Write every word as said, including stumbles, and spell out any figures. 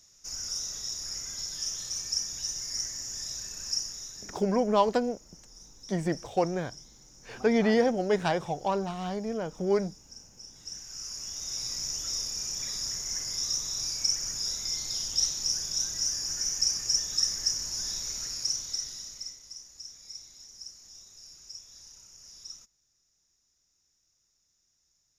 คุมลูกน้องตั้งกี่สิบคนน่ะแล้วอยู่ดีให้ผมไปขายของออนไลน์นี่แหละคุณ